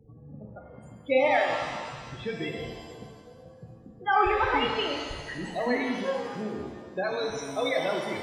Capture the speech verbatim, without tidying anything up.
Scared. You should be. No, you're behind me. Oh, wait. That was... Oh, yeah, that was you.